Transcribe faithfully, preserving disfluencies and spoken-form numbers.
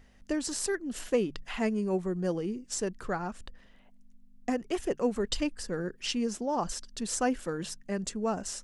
"There's a certain fate hanging over Milly," said Kraft, "and if it overtakes her, she is lost to Cyphers and to us.